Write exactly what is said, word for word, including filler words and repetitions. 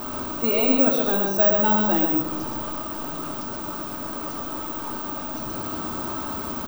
The Englishman said nothing.